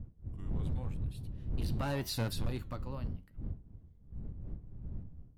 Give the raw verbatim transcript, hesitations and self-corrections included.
возможность избавиться от своих поклонников.